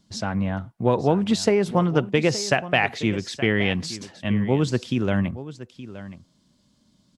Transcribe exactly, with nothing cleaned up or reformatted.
Sanya, what what would you say is one of the biggest setbacks you've experienced, and what was the key learning? What was the key learning?